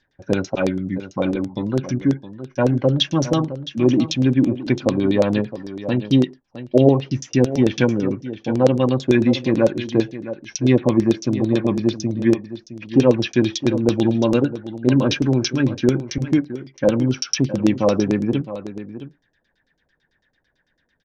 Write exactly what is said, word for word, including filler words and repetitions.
karaktere sahibim büyük ihtimalle bu konuda. Çünkü yani tanışmasam böyle içimde bir ukde kalıyor. Yani sanki o hissiyatı yaşamıyorum. Onların bana söylediği şeyler işte şunu yapabilirsin, bunu yapabilirsin gibi fikir alışverişlerinde bulunmaları benim aşırı hoşuma gidiyor. Çünkü yani bunu şu şekilde ifade edebilirim.